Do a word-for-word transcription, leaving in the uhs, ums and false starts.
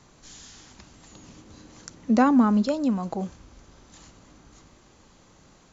да мам я не могу